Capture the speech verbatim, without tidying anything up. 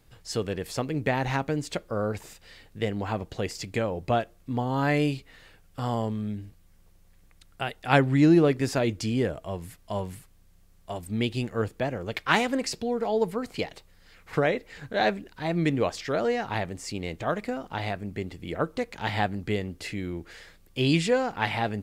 so that if something bad happens to Earth, then we'll have a place to go. But my, um, I, I really like this idea of, of, of making Earth better. Like, I haven't explored all of Earth yet, right? I've, I haven't been to Australia. I haven't seen Antarctica. I haven't been to the Arctic. I haven't been to Asia. I haven't